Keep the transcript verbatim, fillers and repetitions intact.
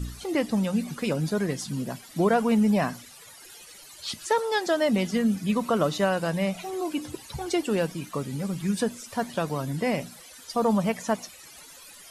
푸틴 대통령이 국회 연설을 했습니다. 뭐라고 했느냐? 십삼 년 전에 맺은 미국과 러시아 간의 핵무기 통제 조약이 있거든요. 뉴스타트라고 하는데 서로 뭐 핵사